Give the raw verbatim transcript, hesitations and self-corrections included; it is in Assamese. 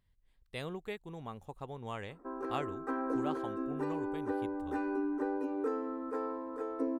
তেওঁলোকে কোনো মাংস খাব নোৱাৰে আৰু সুৰা সম্পূৰ্ণৰূপে নিষিদ্ধ।